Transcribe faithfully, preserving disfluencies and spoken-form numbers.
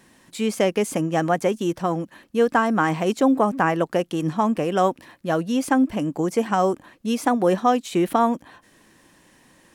注射嘅成人或者兒童要帶埋喺中國大陸嘅健康記錄，由醫生評估之後，醫生會開處方。